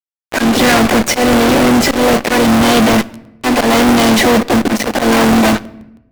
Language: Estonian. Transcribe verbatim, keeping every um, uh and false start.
Andrea Bocelli on selle parim näide, nädal enne ei suutnud ma seda laulda.